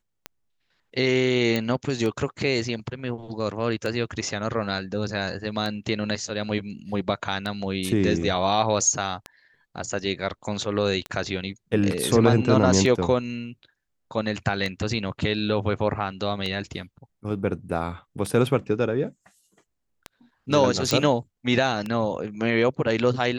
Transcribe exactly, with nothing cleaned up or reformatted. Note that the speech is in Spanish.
Eh, no, pues yo creo que siempre mi jugador favorito ha sido Cristiano Ronaldo. O sea, ese man tiene una historia muy, muy bacana, muy desde Sí, abajo hasta, hasta llegar con solo dedicación. Y el eh, ese solo es man no nació entrenamiento. con, con el talento, sino que él lo fue forjando a medida del tiempo. No es verdad. ¿Vos te los partidos de Arabia? ¿Del No, eso sí Al-Nassr? no. Mira, no, me veo por ahí los highlights